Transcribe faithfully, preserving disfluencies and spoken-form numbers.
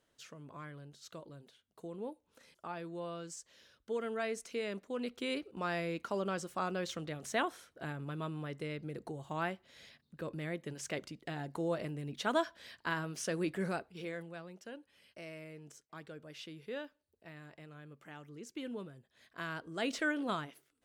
from Ireland, Scotland, Cornwall. I was born and raised here in Pōneke. My coloniser whānau's from down south. Um, my mum and my dad met at Gore High, got married, then escaped uh, Gore and then each other. Um, so we grew up here in Wellington, and I go by she, her, uh, and I'm a proud lesbian woman uh, later in life.